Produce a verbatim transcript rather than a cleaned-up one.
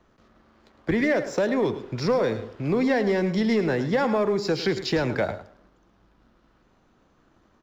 Привет, салют, Джой. Ну я не Ангелина, я Маруся Шевченко.